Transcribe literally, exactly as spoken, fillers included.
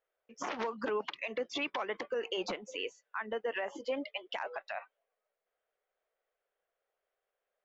States were grouped into three political agencies under the Resident in Calcutta.